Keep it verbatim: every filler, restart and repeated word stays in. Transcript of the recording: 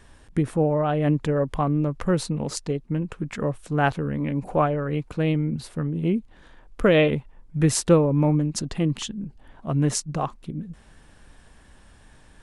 before I enter upon the personal statement which your flattering inquiry claims for me, pray bestow a moment's attention on this document.